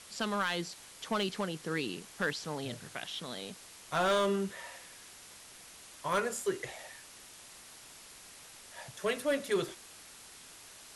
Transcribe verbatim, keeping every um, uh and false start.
summarize twenty twenty-three personally and professionally? Um, honestly, twenty twenty-two was